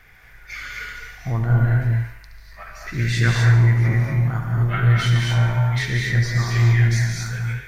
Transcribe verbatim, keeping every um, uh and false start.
هنر پیشه‌های محبوب شما چه کسانی هستند؟